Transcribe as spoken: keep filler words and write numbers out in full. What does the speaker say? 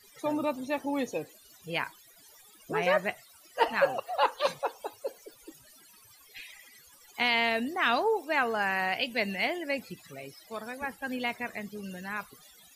Zonder dat we zeggen, hoe is het? Ja. Maar ja, we, nou... uh, nou, wel, uh, ik ben de hele week ziek geweest. Vorige week was ik dan niet lekker en toen daarna